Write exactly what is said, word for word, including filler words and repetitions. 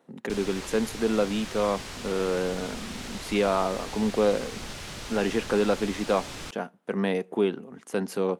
credo che il senso della vita eh, sia comunque la ricerca della felicità, cioè per me è quello, nel senso